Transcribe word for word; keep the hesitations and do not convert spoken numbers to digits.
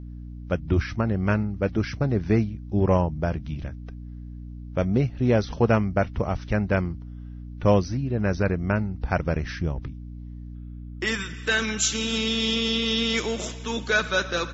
و دشمن من و دشمن وی او را برگیرد. و مهری از خودم بر تو افکندم تا زیر نظر من پرورش یابی. اذ تمشی اختک فتق